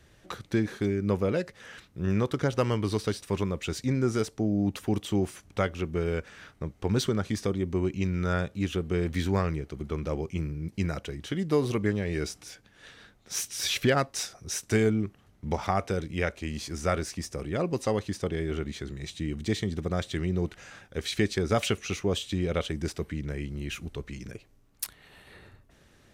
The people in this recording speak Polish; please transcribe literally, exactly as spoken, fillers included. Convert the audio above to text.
tych nowelek, no to każda ma zostać stworzona przez inny zespół twórców, tak żeby no, pomysły na historię były inne i żeby wizualnie to wyglądało in, inaczej. Czyli do zrobienia jest świat, styl, bohater i jakiś zarys historii, albo cała historia, jeżeli się zmieści w dziesięć do dwunastu minut w świecie zawsze w przyszłości raczej dystopijnej niż utopijnej.